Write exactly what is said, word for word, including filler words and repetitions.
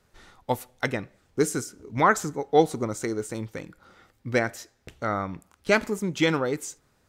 of, again, this is, Marx is also going to say the same thing, that um, capitalism generates